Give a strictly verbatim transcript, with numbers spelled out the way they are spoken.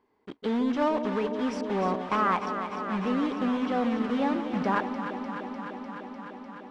The Angel Reiki School at the angel medium dot com.